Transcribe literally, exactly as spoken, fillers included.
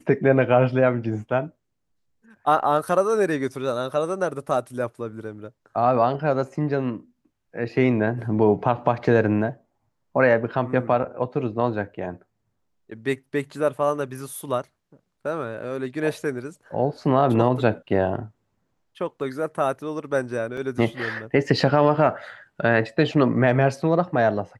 isteklerini karşılayan cinsten. A- Ankara'da nereye götüreceksin? Ankara'da nerede tatil yapılabilir Emre? Abi Ankara'da Sincan'ın e, şeyinden bu park bahçelerinde oraya bir kamp Hmm. yapar otururuz ne olacak yani. E, Bek bekçiler falan da bizi sular. Değil mi? Öyle güneşleniriz. Olsun abi ne Çok da olacak ya. çok da güzel tatil olur bence yani. Öyle Ne- düşünüyorum ben. Neyse şaka maka. Ee, cidden şunu Me- Mersin olarak mı ayarlasak